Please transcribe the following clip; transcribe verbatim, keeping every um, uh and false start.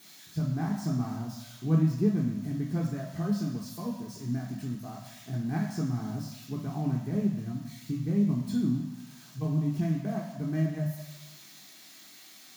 to maximize what he's given me. And because that person was focused in Matthew twenty-five and maximized what the owner gave them, he gave them two. But when he came back, the man had